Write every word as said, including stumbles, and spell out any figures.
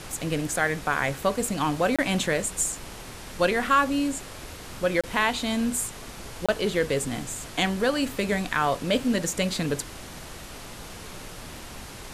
and getting started by focusing on what are your interests, what are your hobbies, what are your passions, what is your business, and really figuring out, making the distinction between